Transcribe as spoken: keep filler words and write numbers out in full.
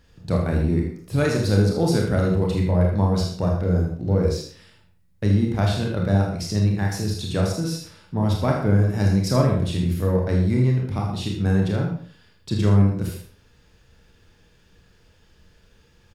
dot a u. Today's episode is also proudly brought to you by Maurice Blackburn Lawyers. Are you passionate about extending access to justice? Maurice Blackburn has an exciting opportunity for a union partnership manager to join the